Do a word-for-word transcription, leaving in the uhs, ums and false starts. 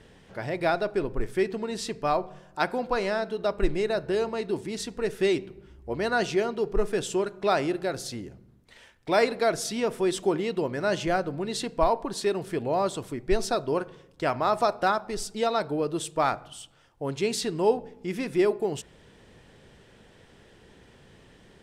carregada pelo prefeito municipal, acompanhado da primeira-dama e do vice-prefeito, homenageando o professor Clair Garcia. Clair Garcia foi escolhido homenageado municipal por ser um filósofo e pensador que amava Tapes e a Lagoa dos Patos, onde ensinou e viveu com os